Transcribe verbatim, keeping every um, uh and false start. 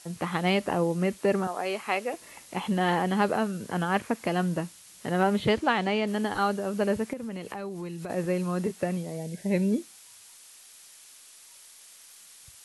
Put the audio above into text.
امتحانات او ميد ترم او اي حاجه، احنا انا هبقى م- انا عارفه الكلام ده. انا بقى مش هيطلع عينيا ان انا اقعد افضل اذاكر من الاول بقى زي المواد التانية، يعني فاهمني.